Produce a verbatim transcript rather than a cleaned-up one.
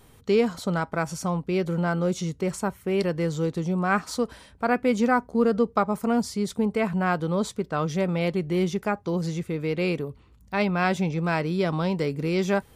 terço na Praça São Pedro na noite de terça-feira, dezoito de março, para pedir a cura do Papa Francisco internado no Hospital Gemelli desde quatorze de fevereiro. A imagem de Maria, mãe da Igreja,